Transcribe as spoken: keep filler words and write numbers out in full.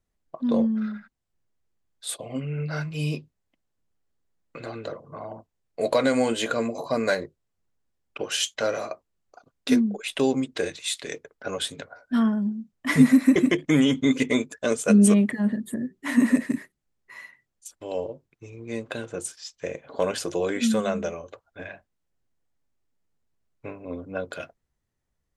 あうと、ん。そんなに、なんだろうな。お金も時間もかかんないとしたら、うん。結構人を見たりして楽しんでますああ、ね。人間観察。人間観察。そう。人間観察して、この人どういうう人なんだん。ろうとかね。うん、なんか、